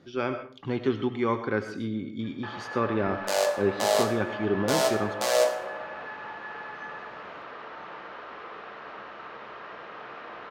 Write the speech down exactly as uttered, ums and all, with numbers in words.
że no i też długi okres i, i, i historia, historia firmy, biorąc